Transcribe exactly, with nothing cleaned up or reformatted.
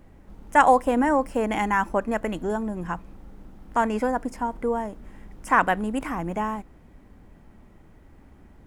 จะโอเคไม่โอเคในอนาคตเนี่ยเป็นอีกเรื่องนึงครับตอนนี้ช่วยรับผิดชอบด้วยฉากแบบนี้พี่ถ่ายไม่ได้